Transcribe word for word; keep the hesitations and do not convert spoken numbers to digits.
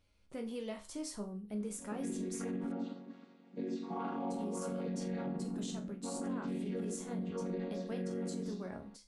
Then he left his home and disguised himself. To his feet, took a shepherd's staff in his hand, and went into the world.